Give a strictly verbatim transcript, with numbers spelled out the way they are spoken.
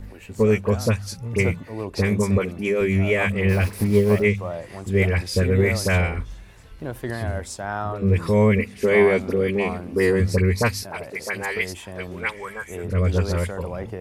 tipo de cosas que se han convertido hoy día en la fiebre de la cerveza, donde jóvenes llueve, truene, beben cervezas artesanales, algunas buenas y otras vayas a ver cómo.